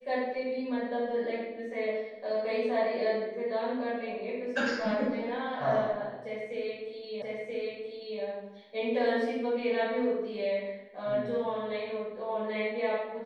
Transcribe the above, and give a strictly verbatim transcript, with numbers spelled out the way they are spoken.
करते भी मतलब लाइक जैसे अ, कई सारी अ, जैसे लर्न कर लेंगे फिर उसके बाद में ना हाँ। अ, जैसे कि जैसे कि इंटर्नशिप वगैरह भी होती है, अ, हम्म। जो ऑनलाइन हो ऑनलाइन भी आपको कुछ